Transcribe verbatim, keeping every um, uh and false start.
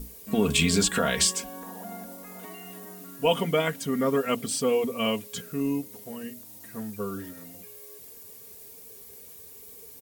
of Jesus Christ. Welcome back to another episode of Two Point Conversion.